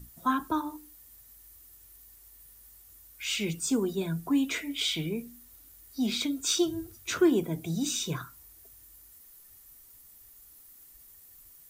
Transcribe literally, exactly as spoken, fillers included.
花苞是旧雁归春时一声清脆的笛响。